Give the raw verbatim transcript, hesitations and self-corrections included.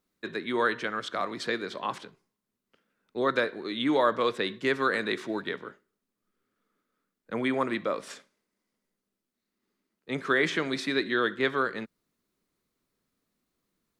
that you are a generous God. We say this often. Lord, that you are both a giver and a forgiver. And we want to be both. In creation, we see that you're a giver and